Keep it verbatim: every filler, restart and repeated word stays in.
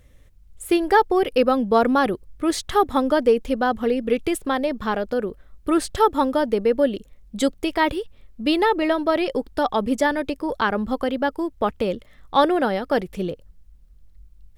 Singapore ଏବଂ ବର୍ମାରୁ ପୃଷ୍ଠଭଙ୍ଗ ଦେଇଥିବା ଭଳି ବ୍ରିଟିଶ୍‌ମାନେ ଭାରତରୁ ପୃଷ୍ଠଭଙ୍ଗ ଦେବେ ବୋଲି ଯୁକ୍ତି କାଢ଼ି ବିନା ବିଳମ୍ବରେ ଉକ୍ତ ଅଭିଯାନଟିକୁ ଆରମ୍ଭ କରିବାକୁ ପଟେଲ ଅନୁନୟ କରିଥିଲେ ।